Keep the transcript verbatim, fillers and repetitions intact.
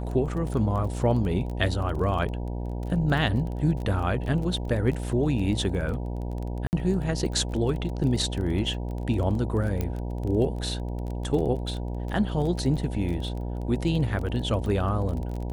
quarter of a mile from me as I write, a man who died and was buried four years ago, and who has exploited the mysteries beyond the grave, walks, talks, and holds interviews with the inhabitants of the island.